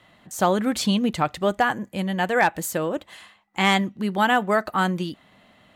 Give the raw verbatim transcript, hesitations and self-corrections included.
Solid routine, we talked about that in another episode. And we want to work on the